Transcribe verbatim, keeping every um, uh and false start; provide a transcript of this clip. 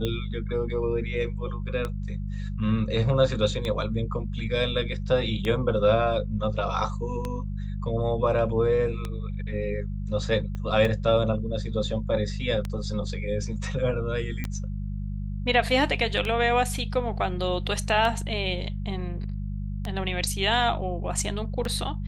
yo creo que podría involucrarte. Mm, es una situación igual bien complicada en la que está y yo en verdad no trabajo como para poder, eh, no sé, haber estado en alguna situación parecida, entonces no sé qué decirte la verdad, Yelitza. Mira, fíjate que yo lo veo así como cuando tú estás eh, en, en la universidad o haciendo un curso